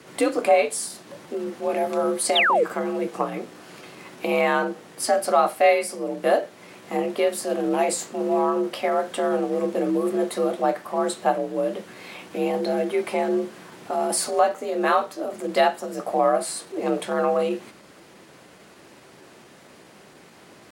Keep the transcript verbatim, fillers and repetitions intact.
duplicates whatever sample you're currently playing and sets it off phase a little bit, and it gives it a nice warm character and a little bit of movement to it like a chorus pedal would. And uh, you can uh, select the amount of the depth of the chorus internally.